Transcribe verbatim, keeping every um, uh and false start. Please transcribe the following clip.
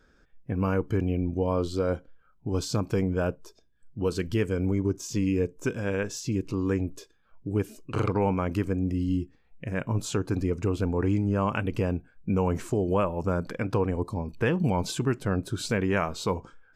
in my opinion, was uh, was something that was a given. We would see it uh, see it linked with Roma, given the uh, uncertainty of Jose Mourinho, and again knowing full well that Antonio Conte wants to return to Serie A. So